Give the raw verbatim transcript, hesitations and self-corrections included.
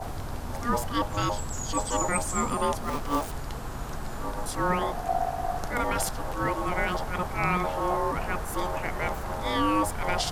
Those eight fish, just ten bucks, so it is what it is. Joy, on a Mexican board, and I met a girl who had seen that man for years, and as she